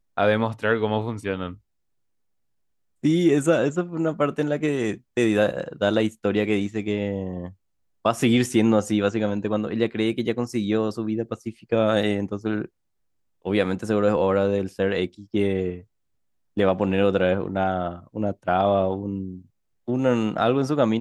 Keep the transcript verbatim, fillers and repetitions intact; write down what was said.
a demostrar cómo funcionan. Sí, esa, esa fue una parte en la que te da, da la historia que dice que va a seguir siendo así, básicamente, cuando ella cree que ya consiguió su vida pacífica, eh, entonces obviamente seguro es obra del ser X que le va a poner otra vez una, una traba, un, un, algo en su camino